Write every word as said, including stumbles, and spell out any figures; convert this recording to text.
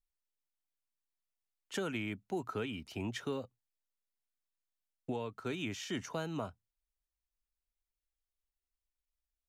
这里不可以停车。我可以试穿吗？